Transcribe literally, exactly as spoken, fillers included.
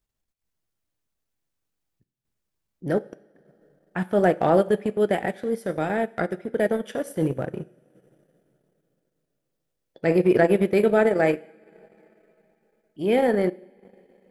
Nope. I feel like all of the people that actually survive are the people that don't trust anybody. Like if you like if you think about it, like yeah, and then